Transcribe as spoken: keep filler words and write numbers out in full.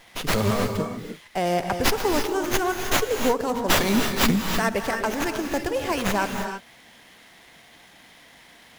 Uhum. É, a pessoa falou aquilo, às vezes ela não se ligou que ela falou. Sim, sim. Sabe? É que, às vezes aquilo tá tão enraizado